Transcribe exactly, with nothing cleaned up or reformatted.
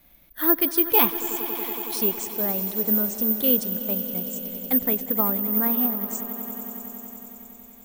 How could you guess? She exclaimed with a most engaging faintness, and placed the volume in my hands.